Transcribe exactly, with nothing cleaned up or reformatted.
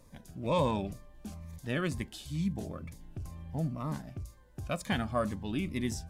Whoa, there is the keyboard. Oh my, that's kind of hard to believe. It is